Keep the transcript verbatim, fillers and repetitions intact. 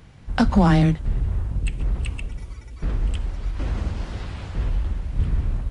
acquired.